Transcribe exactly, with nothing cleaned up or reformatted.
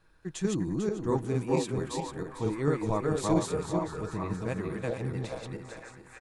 Two drove them eastwards, where the Iroquois pursued them with an inveterate enmity.